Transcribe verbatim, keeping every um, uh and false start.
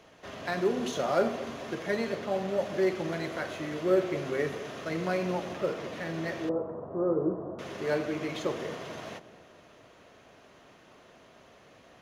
And also, depending upon what vehicle manufacturer you're working with, they may not put the C A N network through the O B D socket.